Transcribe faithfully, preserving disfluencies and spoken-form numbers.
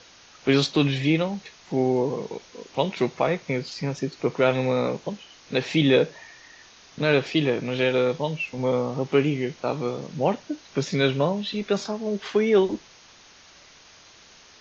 Depois eles todos viram, tipo, pronto, o pai, que eles tinham sido procurar numa, pronto, na filha, não era filha, mas era, pronto, uma rapariga que estava morta, tipo assim nas mãos, e pensavam que foi ele.